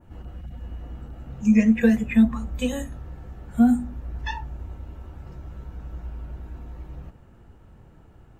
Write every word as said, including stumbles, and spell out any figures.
You gonna try to jump up there? Huh?